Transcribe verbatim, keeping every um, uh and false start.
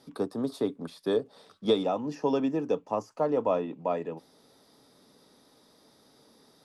dikkatimi çekmişti. Ya yanlış olabilir de Paskalya bay bayramı